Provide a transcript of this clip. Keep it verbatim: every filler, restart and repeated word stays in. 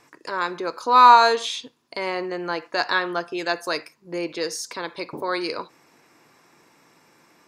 um, do a collage, and then like the I'm Lucky, that's like they just kind of pick for you.